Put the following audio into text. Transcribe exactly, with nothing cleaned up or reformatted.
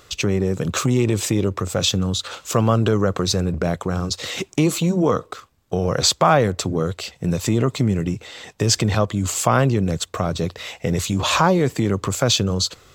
illustrative and creative theater professionals from underrepresented backgrounds. If you work or aspire to work in the theater community, this can help you find your next project. And if you hire theater professionals,